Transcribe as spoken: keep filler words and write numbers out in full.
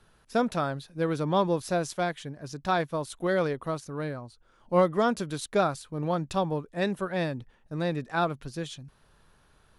Sometimes there was a mumble of satisfaction as the tie fell squarely across the rails, or a grunt of disgust when one tumbled end for end and landed out of position.